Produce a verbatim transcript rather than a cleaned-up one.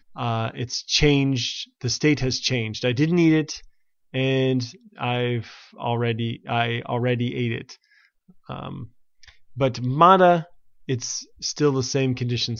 uh, it's changed. The state has changed. I didn't eat it, and I've already I already ate it. Um, but Mada, it's still the same condition.